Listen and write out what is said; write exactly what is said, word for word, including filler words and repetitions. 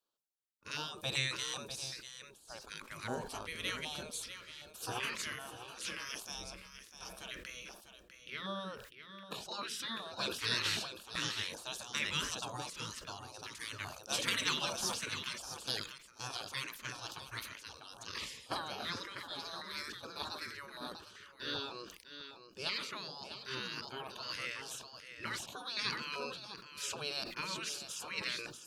Um, video games. Very popular. Copy video games. Furniture. That's another thing. That could be. You're, you're closer with cash. They both have the world's most building and they're trying to, they're trying to go one person at once. They're trying to put like a preference on that. You're a little further away than all of you are. Um, the actual uh, article is North Korea owned Sweden owes Sweden